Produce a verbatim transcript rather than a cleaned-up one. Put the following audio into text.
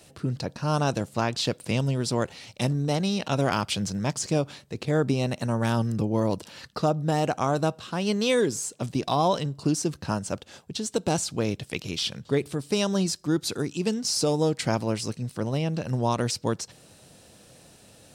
Punta Cana, their flagship family resort, and many other options in Mexico, the Caribbean, and around the world. Club Med are the pioneers of the all-inclusive concept, which is the best way to vacation. Great for families, groups, or even solo travelers looking for land and water sports.